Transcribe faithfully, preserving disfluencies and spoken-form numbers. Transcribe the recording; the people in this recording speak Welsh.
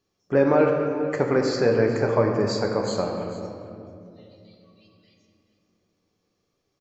Ble mae'r cyfleusterau cyhoeddus agosaf?